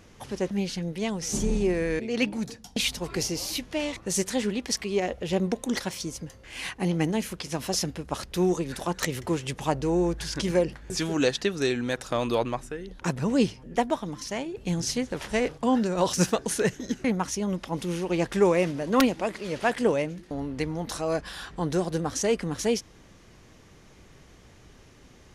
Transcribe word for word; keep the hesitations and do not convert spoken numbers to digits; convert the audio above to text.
Peut-être, mais j'aime bien aussi euh, les, les gouttes. Je trouve que c'est super. C'est très joli parce que j'aime beaucoup le graphisme. Allez, maintenant, il faut qu'ils en fassent un peu partout. Rive droite, rive gauche du Prado, tout ce qu'ils veulent. Si vous l'achetez, vous allez le mettre en dehors de Marseille? Ah ben oui, d'abord à Marseille et ensuite, après, en dehors de Marseille. Les Marseillais, on nous prend toujours, il n'y a que l'O M. Ben non, il n'y a pas, il n'y a pas que l'O M. On démontre euh, en dehors de Marseille que Marseille,